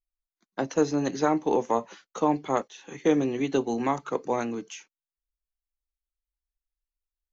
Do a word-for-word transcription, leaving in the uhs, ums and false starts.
It is an example of a compact, human-readable markup language.